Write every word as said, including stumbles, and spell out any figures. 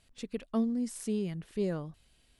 She could only see and feel.